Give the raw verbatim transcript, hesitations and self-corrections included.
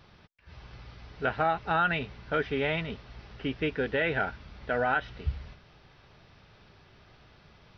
Laha ani Hoshiani Kifiko Deha Darasti.